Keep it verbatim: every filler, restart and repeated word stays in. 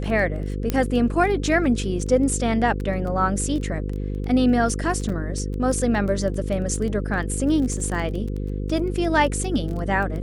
imperative because the imported German cheese didn't stand up during the long sea trip, and Emil's customers, mostly members of the famous Liederkranz Singing Society, didn't feel like singing without it.